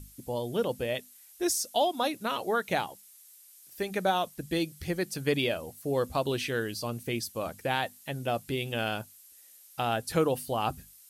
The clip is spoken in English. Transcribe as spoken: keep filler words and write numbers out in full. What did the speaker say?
people a little bit, this all might not work out. Think about the big pivot to video for publishers on Facebook. That ended up being a, a total flop.